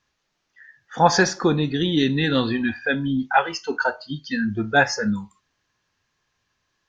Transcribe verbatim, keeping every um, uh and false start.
Francesco Negri est né dans une famille aristocratique de Bassano.